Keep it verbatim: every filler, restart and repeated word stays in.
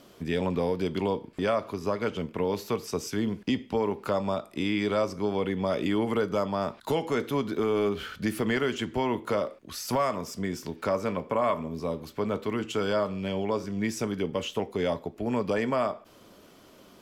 Dijelom da ovdje je bilo jako zagađen prostor sa svim i porukama i razgovorima i uvredama. Koliko je tu uh, difamirajućih poruka u stvarnom smislu, kazneno-pravnom za gospodina Turudića, ja ne ulazim, nisam vidio baš toliko jako puno. Da ima